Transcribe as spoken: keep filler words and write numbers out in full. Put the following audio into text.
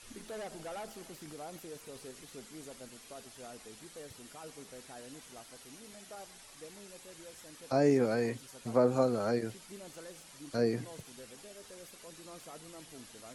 Victoria cu Galațiul cu siguranță este o surpriză pentru toate celelalte echipe, este un calcul pe care nu ți l-a făcut nimeni, dar de mâine trebuie să începem. Aiu, aiu, Valhalla, aiu. Și bineînțeles, din punctul nostru de vedere, trebuie să continuăm să adunăm puncte.